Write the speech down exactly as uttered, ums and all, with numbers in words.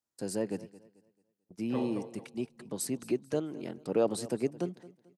سذاجة دي. هو دي هو تكنيك بسيط جدا، يعني طريقة بسيطة جدا